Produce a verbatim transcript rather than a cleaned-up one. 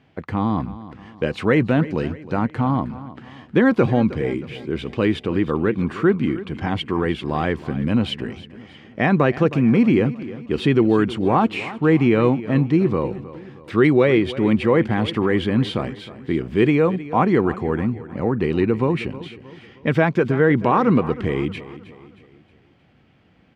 That's ray bentley dot com. There at the homepage, there's a place to leave a written tribute to Pastor Ray's life and ministry. And by clicking Media, you'll see the words Watch, Radio, and Devo. Three ways to enjoy Pastor Ray's insights via video, audio recording, or daily devotions. In fact, at the very bottom of the page,